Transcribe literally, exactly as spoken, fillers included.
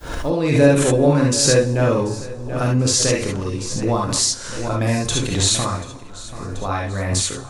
Only then if a woman said no, unmistakably, once, a man took it as fine, replied Ransford.